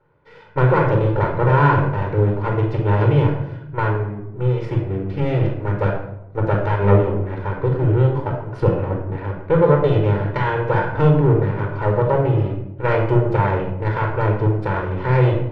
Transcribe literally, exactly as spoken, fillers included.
มันก็อาจจะดีกว่าก็ได้แต่โดยความเป็นจริงแล้วเนี่ยมันมีสิ่งหนึ่งที่มันจะมันจะกันเราอยู่นะครับก็คือเรื่องของส่วนลดนะครับโดยปกติเนี่ยการจะเพิ่มทุนนะครับเขาก็ต้องมีแรงจูงใจนะครับแรงจูงใจให้